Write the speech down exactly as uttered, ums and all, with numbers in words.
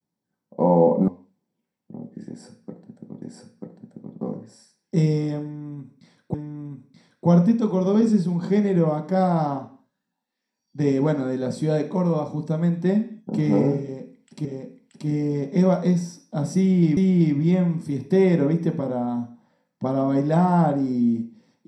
O no, no, ¿qué es esa cuarteto, esa cuarteto cordobés? Em, cuarteto cordobés es un género acá de, bueno, de la ciudad de Córdoba justamente, Ajá. que, que, que es, es así bien fiestero, ¿viste? Para, para bailar y,